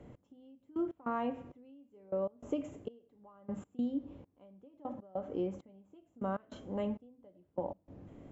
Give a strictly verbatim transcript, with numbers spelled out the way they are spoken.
T two five three zero six eight one C and date of birth is twenty-six March nineteen thirty-four.